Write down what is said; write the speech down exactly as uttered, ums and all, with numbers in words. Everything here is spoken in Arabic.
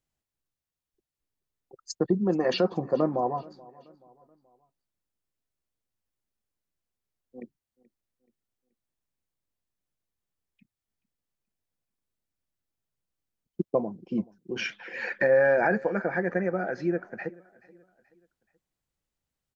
تستفيد من نقاشاتهم كمان مع بعض. طبعا اكيد وش. آه عارف اقول لك على حاجه تانيه بقى ازيدك في الحته.